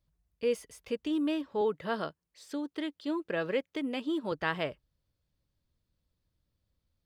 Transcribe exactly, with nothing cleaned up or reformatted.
इस स्थिति में हो ढः सूत्र क्यों प्रवृत्त नहीं होता है?